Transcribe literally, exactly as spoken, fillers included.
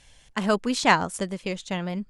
I hope we shall, said the fierce gentleman.